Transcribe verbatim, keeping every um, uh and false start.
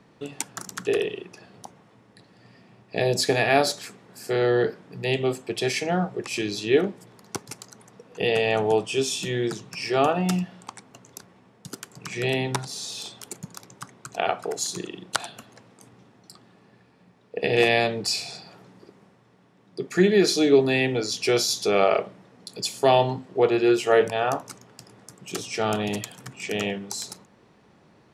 date. And it's going to ask for the name of petitioner, which is you. And we'll just use Johnny James Appleseed. And the previous legal name is just, uh, it's from what it is right now, which is Johnny James